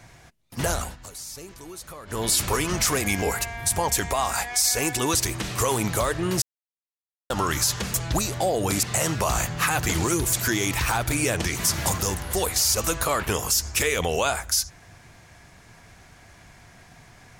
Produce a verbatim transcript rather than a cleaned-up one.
Now, a Saint Louis Cardinals spring training mort, sponsored by Saint Louis Growing Gardens Memories. We always end by happy roofs create happy endings on the voice of the Cardinals, K M O X.